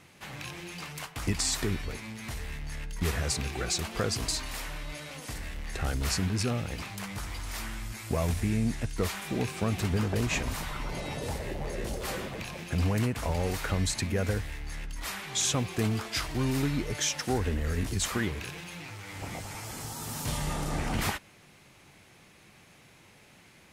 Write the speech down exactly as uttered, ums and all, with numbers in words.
It's stately, yet has an aggressive presence. Timeless in design, while being at the forefront of innovation. And when it all comes together, something truly extraordinary is created.